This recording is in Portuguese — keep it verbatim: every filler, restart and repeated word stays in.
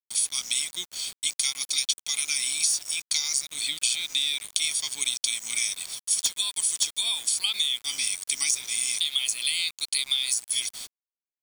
Flamengo encara o Atlético Paranaense em casa no Rio de Janeiro. Quem é favorito aí, Morelli? Futebol por futebol, Flamengo. Flamengo. Tem mais elenco. Tem mais elenco, tem mais virtude.